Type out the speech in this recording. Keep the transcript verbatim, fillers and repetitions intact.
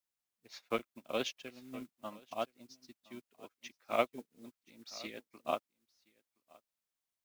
Es folgten Ausstellungen am Art Institute of Chicago und dem Seattle Art Museum.